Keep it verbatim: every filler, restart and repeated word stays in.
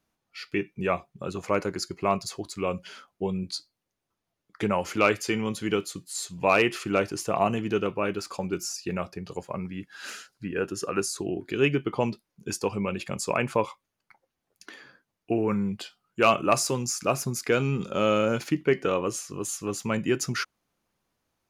späten, ja, also Freitag ist geplant, das hochzuladen. Und genau, vielleicht sehen wir uns wieder zu zweit, vielleicht ist der Arne wieder dabei, das kommt jetzt je nachdem darauf an, wie, wie er das alles so geregelt bekommt. Ist doch immer nicht ganz so einfach. Und ja, lasst uns, lasst uns gern äh, Feedback da. Was, was, was meint ihr zum Spiel?